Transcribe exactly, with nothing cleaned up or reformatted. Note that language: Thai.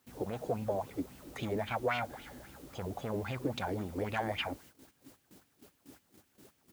ผมไม่ควรบอกอีกทีนะครับว่าผมคงให้คุณจ๋าอยู่ไม่ได้ครับ